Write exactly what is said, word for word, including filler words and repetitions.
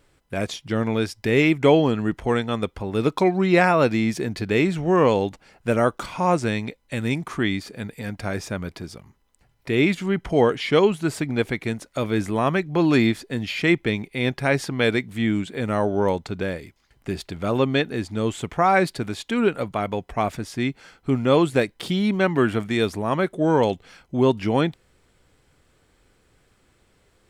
That's journalist Dave Dolan reporting on the political realities in today's world that are causing an increase in anti-Semitism. Dave's report shows the significance of Islamic beliefs in shaping anti-Semitic views in our world today. This development is no surprise to the student of Bible prophecy who knows that key members of the Islamic world will join